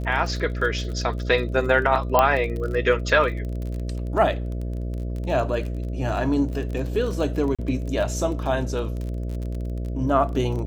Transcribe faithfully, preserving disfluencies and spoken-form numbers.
ask a person something, then they're not lying when they don't tell you. Right. Yeah, like, yeah, I mean, th- it feels like there would be, yeah, some kinds of not being